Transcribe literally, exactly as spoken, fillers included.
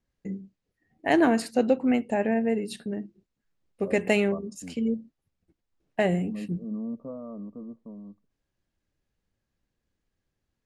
É, não, acho que todo documentário é verídico, né? Porque É, tem eu acho uns que sim. que. É, Mas enfim. eu nunca, nunca vi filme.